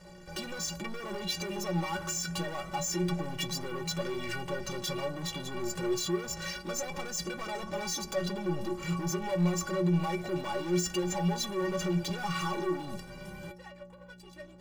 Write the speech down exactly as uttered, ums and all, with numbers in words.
Aqui nós primeiramente temos a Max, que ela aceita o convite dos garotos para ir junto ao tradicional gostosuras e travessuras, mas ela parece preparada para assustar todo mundo, usando uma máscara do Michael Myers, que é o famoso vilão da franquia Halloween.